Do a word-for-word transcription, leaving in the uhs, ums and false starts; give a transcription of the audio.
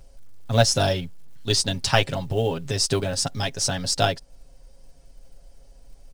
unless they listen and take it on board, they're still going to make the same mistakes.